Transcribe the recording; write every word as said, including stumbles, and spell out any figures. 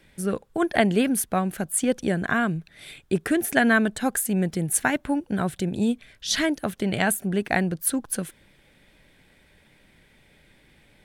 So, und ein Lebensbaum verziert ihren Arm. Ihr Künstlername Toxi mit den zwei Punkten auf dem i scheint auf den ersten Blick einen Bezug zur